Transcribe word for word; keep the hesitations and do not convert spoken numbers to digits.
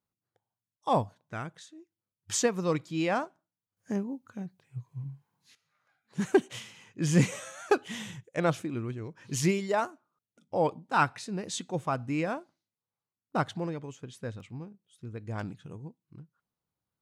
Ω, εντάξει. Ψευδορκία. Εγώ κάτι έχω. Ένας φίλος μου και εγώ. Ζήλια. Ω, εντάξει, ναι. Συκοφαντία. Εντάξει, μόνο για ποδοσφαιριστές, ας πούμε. Στη δεν κάνει, ξέρω εγώ. Ναι.